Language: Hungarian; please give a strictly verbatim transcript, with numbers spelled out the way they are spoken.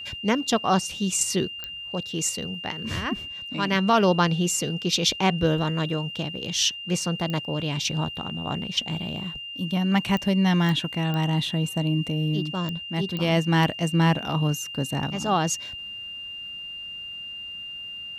Nem csak azt hisszük, hogy hiszünk benne, hanem valóban hiszünk is, és ebből van nagyon kevés. Viszont ennek óriási hatalma van és ereje. Igen, meg hát, hogy nem mások elvárásai szerint éljünk. Így van. Mert így ugye van. Ez már, ez már ahhoz közel van. Ez az.